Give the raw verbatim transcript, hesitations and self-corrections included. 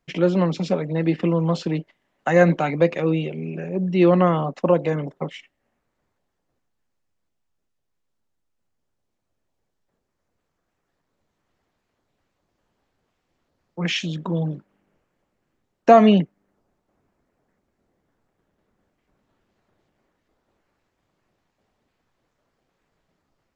مش لازم مسلسل اجنبي، فيلم مصري، حاجه انت عاجباك قوي ال- ادي وانا اتفرج يعني، ما تخافش. وش سجون؟ بتاع مين؟